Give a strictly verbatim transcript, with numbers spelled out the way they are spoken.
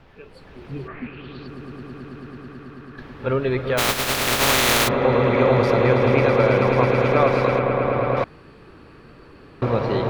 Men undrar vilka omständigheter finns för de fattiga